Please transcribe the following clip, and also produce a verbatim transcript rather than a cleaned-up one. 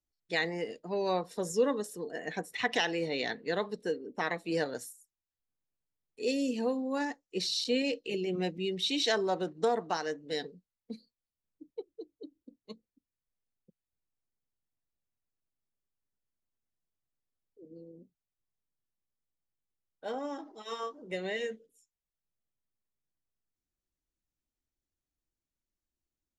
يعني هو فزورة بس هتضحكي عليها، يعني يا رب ت- تعرفيها بس. ايه هو الشيء اللي ما بيمشيش الا بالضرب على دماغه؟ مم. اه اه جماد.